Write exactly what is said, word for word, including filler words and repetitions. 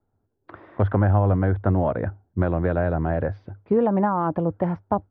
Koska mehän olemme yhtä nuoria. Meillä on vielä elämä edessä. Kyllä minä oon ajatellut tehdä